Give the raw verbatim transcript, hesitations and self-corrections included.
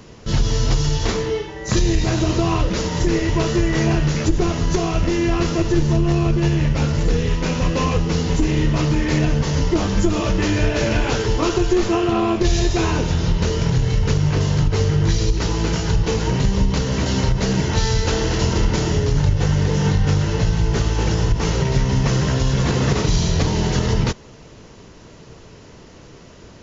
Siemensodal, Siemensodal, Gottsonian, Antasimologian, Siemensodal, Siemensodal, Gottsonian, Antasimologian.